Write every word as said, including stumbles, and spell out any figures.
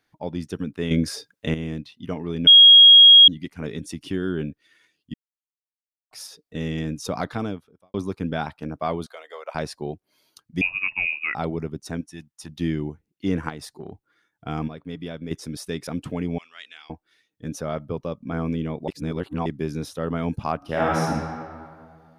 all these different things, and you don't really know. You get kind of insecure, and you and so I kind of, if I was looking back, and if I was going to go to high school, the I would have attempted to do in high school. Um, like maybe I've made some mistakes. I'm twenty-one right now, and so I've built up my own, you know, like business, started my own podcast.